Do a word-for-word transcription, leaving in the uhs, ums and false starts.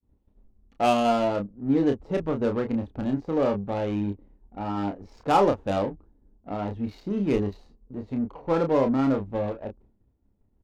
uh, near the tip of the Reykjanes Peninsula by uh, Skálafell. Uh, as we see here, this this incredible amount of uh,